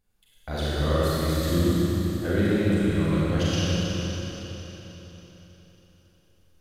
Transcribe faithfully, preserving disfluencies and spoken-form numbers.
As regards these two, everything was beyond a question.